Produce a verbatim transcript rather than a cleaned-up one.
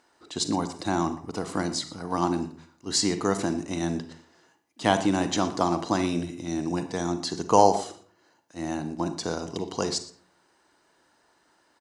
just north of town with our friends Ron and Lucia Griffin, and Kathy and I jumped on a plane and went down to the Gulf and went to a little place